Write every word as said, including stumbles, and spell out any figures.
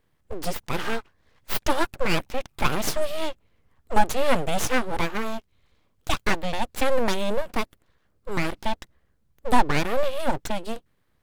جس طرح stock market crash ہوئی ہے، مجھے اندیشہ ہو رہا ہے کہ اگلے چند مہینوں تک مارکیٹ دوبارہ نہیں اٹھے گی۔